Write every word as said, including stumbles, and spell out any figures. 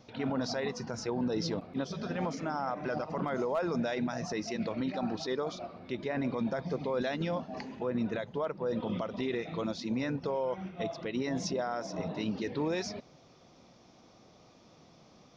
aquí en Buenos Aires esta segunda edición. Y nosotros tenemos una plataforma global donde hay más de seiscientos mil campuseros que quedan en contacto todo el año, pueden interactuar, pueden compartir conocimiento, experiencias, este, inquietudes.